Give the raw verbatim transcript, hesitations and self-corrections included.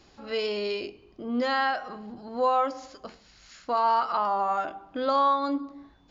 the networks for a long